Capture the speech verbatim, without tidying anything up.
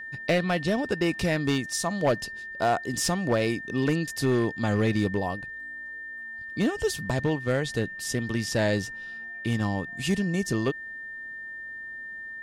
And my gem of the day can be somewhat, uh, in some way, linked to my radio blog. You know this Bible verse that simply says, you know, you don't need to look